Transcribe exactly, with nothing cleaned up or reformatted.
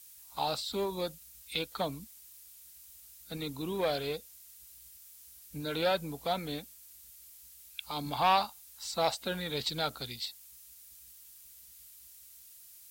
આસોવદ એકમ અને ગુરુવારે નડિયાદ મુકામે આ મહાશાસ્ત્રની રચના કરી છે.